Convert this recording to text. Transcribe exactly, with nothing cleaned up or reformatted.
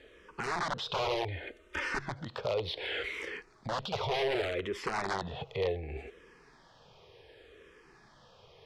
I ended up staying because Mikey Hall and I decided in